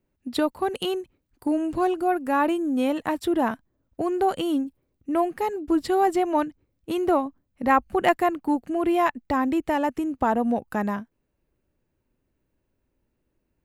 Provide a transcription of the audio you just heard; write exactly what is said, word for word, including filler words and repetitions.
ᱡᱚᱠᱷᱚᱱ ᱤᱧ ᱠᱩᱢᱵᱷᱚᱞᱜᱚᱲ ᱜᱟᱲ ᱤᱧ ᱧᱮᱞ ᱟᱹᱪᱩᱨᱟ ᱩᱱᱫᱚ ᱤᱧ ᱱᱚᱝᱠᱟᱧ ᱵᱩᱡᱷᱟᱹᱣᱟ ᱡᱮᱢᱚᱱ ᱤᱧ ᱫᱚ ᱨᱟᱹᱯᱩᱫ ᱟᱠᱟᱱ ᱠᱩᱠᱢᱩ ᱨᱮᱭᱟᱜ ᱴᱟᱺᱰᱤ ᱛᱟᱞᱟᱛᱮᱧ ᱯᱟᱨᱚᱢᱚᱜ ᱠᱟᱱᱟ ᱾